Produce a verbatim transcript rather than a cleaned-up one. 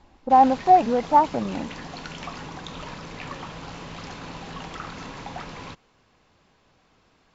But I'm afraid you're attacking me.